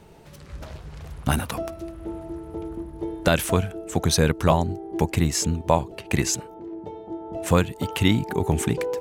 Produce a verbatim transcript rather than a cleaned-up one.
Nei, nettopp. Derfor fokuserer Plan på krisen bak krisen. For i krig og konflikt